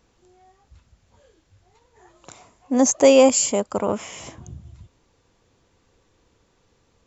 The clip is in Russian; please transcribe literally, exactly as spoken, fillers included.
настоящая кровь